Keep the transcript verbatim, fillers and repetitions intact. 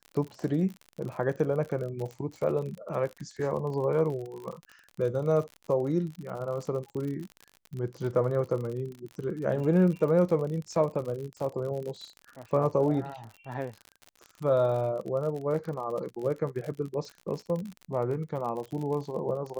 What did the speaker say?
توب ثلاثة الحاجات اللي انا كان المفروض فعلا اركز فيها وانا صغير، و لان انا طويل، يعني انا مثلا طولي متر تمانية وتمانين، متر يعني بين ال تمانية وتمانين تسعة وتمانين تسعة وتمانين ونص، ما فانا شاء طويل. الله. ايوه. ف وانا بابايا كان على بابايا كان بيحب الباسكت اصلا، بعدين كان على طول وهو صغ- وانا صغير